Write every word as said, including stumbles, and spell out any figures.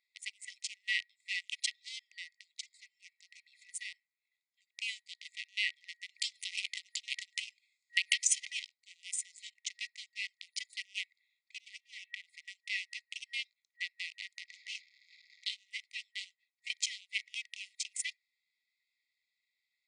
Danh dự triển lãm và nghiêm trọng hơn là tổ chức doanh nghiệp có thể bị phá sản. Mục tiêu của tội phạm mạng là tấn công vào hệ thống công nghệ thông tin, đánh cắp dữ liệu của người sử dụng cho các cơ quan tổ chức doanh nghiệp, thì mỗi người cần phải nâng cao các kỹ năng làm bảo an toàn thông tin. Ông Nguyễn Quang Đông, Viện trưởng Viện Nghiên cứu Chính sách